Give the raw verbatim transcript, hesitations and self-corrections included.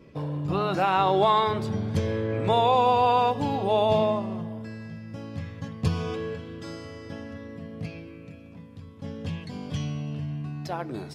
But I want more war. Darkness.